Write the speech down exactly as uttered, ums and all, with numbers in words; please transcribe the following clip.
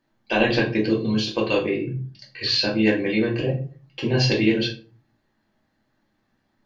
Tal exactitud només es pot obeir que se sabia el mil·límetre quina seria la seva dimensió.